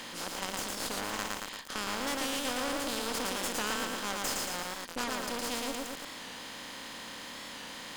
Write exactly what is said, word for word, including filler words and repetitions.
然后单词出来。好，那第一个问题，我想也是大家很好奇哦。那我就先